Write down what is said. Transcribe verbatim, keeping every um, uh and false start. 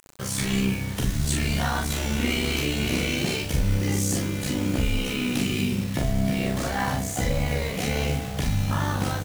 Sweet, sweetheart to me. Listen to me. Hear what I say.